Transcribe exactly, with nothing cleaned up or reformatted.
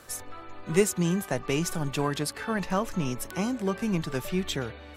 This means that based on George's current health needs and looking into the future,